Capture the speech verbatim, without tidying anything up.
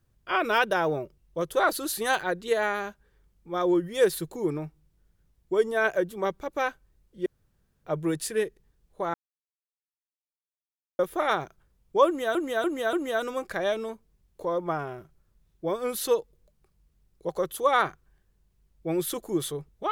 a naadaa wɔn. Wɔtoaa so sua adeɛ a ma wowie sukuu no, wonya adwuma papa yɛ aburokyire hɔ a. Bɛfa a wɔn nuanom nkaeɛ no kɔmaa wɔn nso wɔkɔtoaa wɔn sukuu so.